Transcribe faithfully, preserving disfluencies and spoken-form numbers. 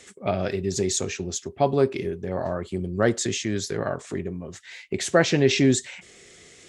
uh, it is a socialist republic. It, there are human rights issues. There are freedom of expression issues.